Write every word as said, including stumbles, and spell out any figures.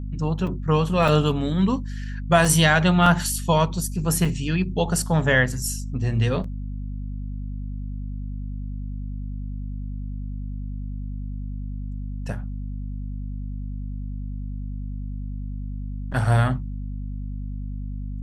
do outro, pro outro lado do mundo, baseado em umas fotos que você viu e poucas conversas, entendeu? Tá. Aham.